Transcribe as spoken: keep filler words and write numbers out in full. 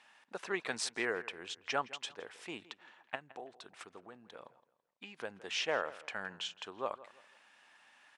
The three conspirators jumped to their feet and bolted for the window. Even the sheriff turned to look.